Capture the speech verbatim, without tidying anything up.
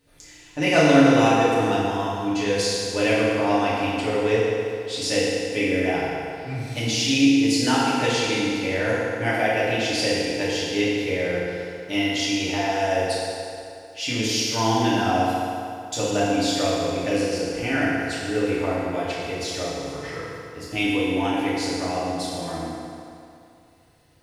I think I learned a lot of it from my mom, who just whatever problem I came to her with, she said, "Figure it out." Mm. And she it's not because she didn't care. Matter of fact, I think she said it because she did care, and she had she was strong enough to let me struggle, because as a parent, it's really hard to watch your kids struggle, for sure. It's painful. You want to fix the problems for them,